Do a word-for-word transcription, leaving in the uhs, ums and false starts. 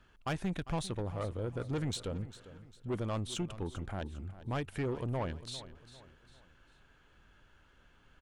I think it possible, however, that Livingstone, with an unsuitable companion, might feel annoyance.